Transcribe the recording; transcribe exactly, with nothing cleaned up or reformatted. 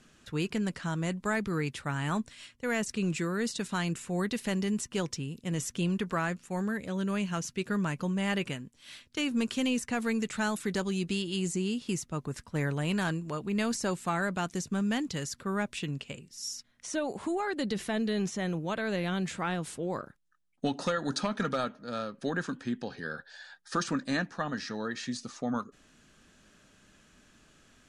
This week in the ComEd bribery trial, they're asking jurors to find four defendants guilty in a scheme to bribe former Illinois House Speaker Michael Madigan. Dave McKinney's covering the trial for W B E Z. He spoke with Claire Lane on what we know so far about this momentous corruption case. So who are the defendants and what are they on trial for? Well, Claire, we're talking about uh, four different people here. First one, Anne Pramaggiore. She's the former